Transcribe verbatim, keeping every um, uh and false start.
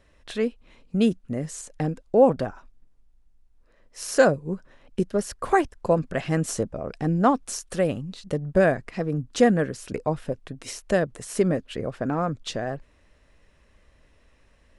neatness and order. So it was quite comprehensible and not strange that Burke, having generously offered to disturb the symmetry of an armchair,